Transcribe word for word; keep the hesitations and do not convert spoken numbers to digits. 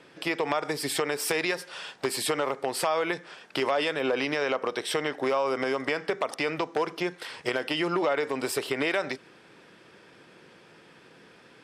que tomar decisiones serias, decisiones responsables que vayan en la línea de la protección y el cuidado del medio ambiente, partiendo porque en aquellos lugares donde se generan